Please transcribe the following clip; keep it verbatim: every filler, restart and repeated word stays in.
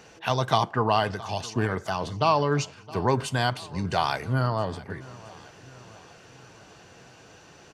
Helicopter ride that costs three hundred thousand dollars, the rope snaps, you die. Well, that was a pretty